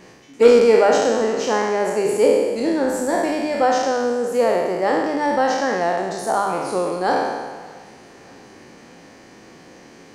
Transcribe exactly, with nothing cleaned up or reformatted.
Belediye Başkanı Haluk Şahin Yazgı ise günün anısına belediye başkanlığını ziyaret eden Genel Başkan Yardımcısı Ahmet Sorgun'a